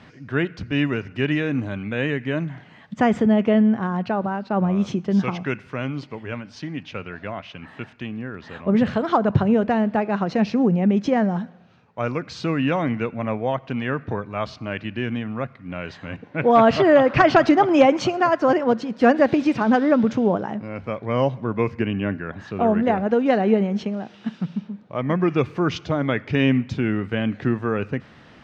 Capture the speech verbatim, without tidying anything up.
Great to be with Gideon and May again. 再次呢，跟啊赵爸、赵妈一起真好。Such good friends, but we haven't seen each other, gosh, in fifteen years. 我们是很好的朋友，但大概好像十五年没见了。I look so young that when I walked in the airport last night, he didn't even recognize me. 我是看上去那么年轻，他昨天我昨天在飞机场，他都认不出我来。I thought, well, we're both getting younger. So 哦，我们两个都越来越年轻了。I remember the first time I came to Vancouver. I think.